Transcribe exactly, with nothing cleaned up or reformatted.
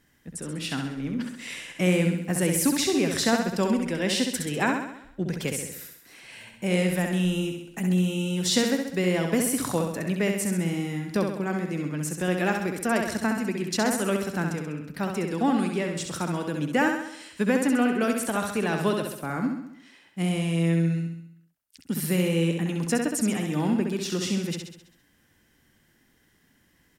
יוצר משעממים. אז העיסוק שלי עכשיו בתור מתגרשת טריה הוא בכסף. ואני אני יושבת בהרבה שיחות, אני בעצם, טוב, כולם יודעים, אבל נספר רגע לך בקצרה, התחתנתי בגיל תשע עשרה, לא התחתנתי, אבל הכרתי את דורון, הוא הגיע למשפחה מאוד עמידה, ובעצם לא, לא הצטרכתי לעבוד אף פעם. ואני מוצאת עצמי היום, בגיל שלושים ושש,